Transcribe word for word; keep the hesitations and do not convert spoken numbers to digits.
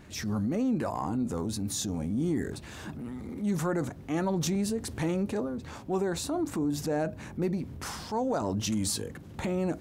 She remained on those ensuing years. You've heard of analgesics, painkillers? Well, there are some foods that may be proalgesic, pain